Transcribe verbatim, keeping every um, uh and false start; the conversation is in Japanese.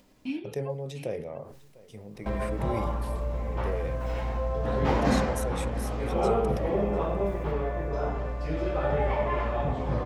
建物自体が基本的に古いので、私が最初に住み始めたところ